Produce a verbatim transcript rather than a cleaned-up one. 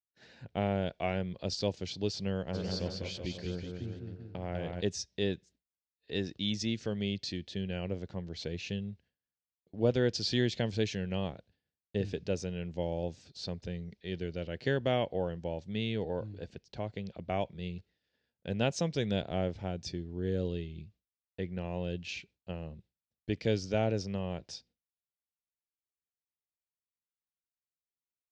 Uh, I'm a selfish listener. I'm a selfish speaker. Uh, it's it is easy for me to tune out of a conversation, whether it's a serious conversation or not, if it doesn't involve something either that I care about or involve me, or mm. if it's talking about me. And that's something that I've had to really acknowledge, um, because that is not...